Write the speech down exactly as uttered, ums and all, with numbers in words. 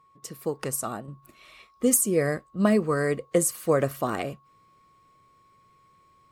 to focus on. This year, my word is fortify.